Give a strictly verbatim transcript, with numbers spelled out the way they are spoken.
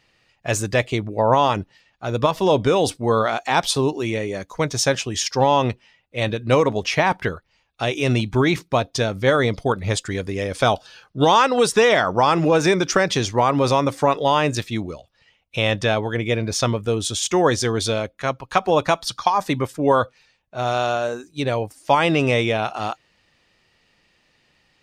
as the decade wore on. Uh, the Buffalo Bills were uh, absolutely a, a quintessentially strong and notable chapter uh, in the brief but uh, very important history of the A F L. Ron was there. Ron was in the trenches. Ron was on the front lines, if you will. And uh, we're going to get into some of those uh, stories. There was a couple, couple of cups of coffee before, uh, you know, finding a, a,